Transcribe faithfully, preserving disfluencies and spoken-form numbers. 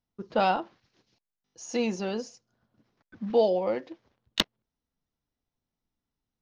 Utah, Caesars, board,